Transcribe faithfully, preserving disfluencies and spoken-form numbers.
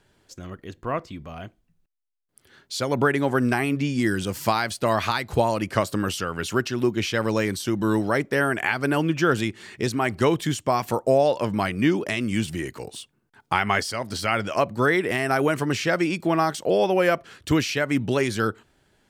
This network is brought to you by... Celebrating over ninety years of five-star, high-quality customer service, Richard Lucas Chevrolet and Subaru right there in Avenel, New Jersey, is my go-to spot for all of my new and used vehicles. I myself decided to upgrade, and I went from a Chevy Equinox all the way up to a Chevy Blazer.